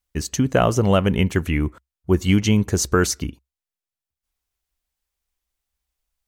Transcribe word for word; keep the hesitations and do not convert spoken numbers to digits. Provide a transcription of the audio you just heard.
his two thousand eleven interview with Eugene Kaspersky.